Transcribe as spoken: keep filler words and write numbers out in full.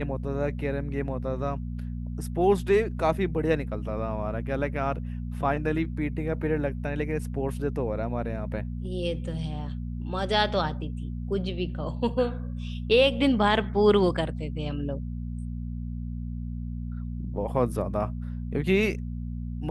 Game होता था, carrom game होता था। स्पोर्ट्स डे काफी बढ़िया निकलता था हमारा, क्या लगा यार फाइनली पीटी का पीरियड लगता है लेकिन स्पोर्ट्स डे तो हो रहा है हमारे यहाँ पे। ये तो है, मजा तो आती थी कुछ भी कहो। एक दिन भरपूर वो करते थे हम लोग। बहुत ज्यादा, क्योंकि